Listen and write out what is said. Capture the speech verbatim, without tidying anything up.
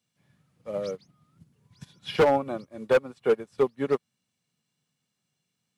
uh, shown and, and demonstrated so beautifully.